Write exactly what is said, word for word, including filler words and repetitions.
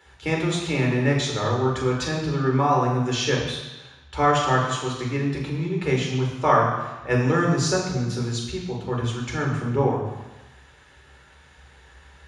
Kantos Kan and Exodar were to attend to the remodeling of the ships. Tarstarchus was to get into communication with Tharp and learn the sentiments of his people toward his return from Dor.